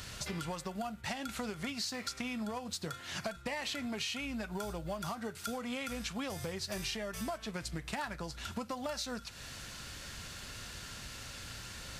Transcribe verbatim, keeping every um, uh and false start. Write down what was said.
was the one penned for the V sixteen Roadster, a dashing machine that rode a one hundred forty-eight inch wheelbase and shared much of its mechanicals with the lesser